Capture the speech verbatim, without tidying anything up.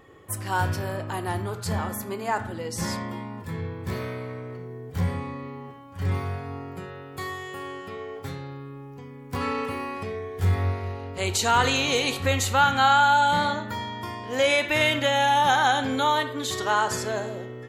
Karte einer Nutte aus Minneapolis. Hey Charlie, ich bin schwanger, lebe in der neunten Straße.